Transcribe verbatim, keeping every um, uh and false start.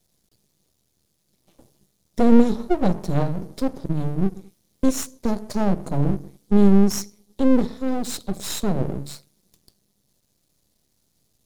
The Mahabharata toponym Istakalko means in the house of salt.